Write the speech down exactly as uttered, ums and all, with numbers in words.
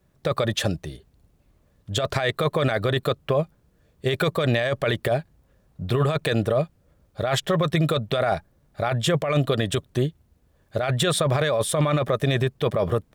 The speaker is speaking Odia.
କରିଛନ୍ତି, ଯଥା ଏକକ ନାଗରିକତ୍ୱ, ଏକକ ନ୍ୟାୟପାଳିକା, ଦୃଢ଼ କେନ୍ଦ୍ର, ରାଷ୍ଟ୍ରପତିଙ୍କ ଦ୍ୱାରା ରାଜ୍ୟପାଳଙ୍କ ନିଯୁକ୍ତି, ରାଜ୍ୟସଭାରେ ଅସମାନ ପ୍ରତିନିଧିତ୍ୱ ପ୍ରଭୃତି।